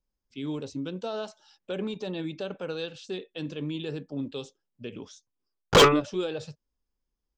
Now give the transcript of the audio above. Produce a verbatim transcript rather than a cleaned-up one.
figuras inventadas permiten evitar perderse entre miles de puntos de luz. Con la ayuda de las